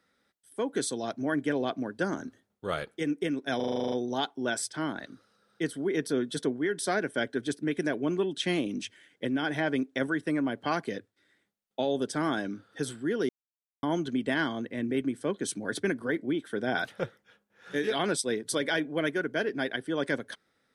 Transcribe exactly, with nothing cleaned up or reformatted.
focus a lot more and get a lot more done. Right. In in a lot less time. It's it's a just a weird side effect of just making that one little change and not having everything in my pocket all the time has really calmed me down and made me focus more. It's been a great week for that. It, yeah. Honestly, it's like I when I go to bed at night, I feel like I have a